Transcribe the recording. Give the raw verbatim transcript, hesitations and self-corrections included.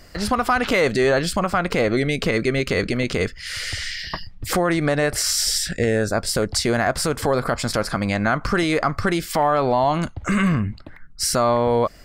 I just want to find a cave, dude. I just want to find a cave. Give me a cave. Give me a cave. Give me a cave. forty minutes is episode two, and episode four, the corruption starts coming in. And I'm pretty, I'm pretty far along. So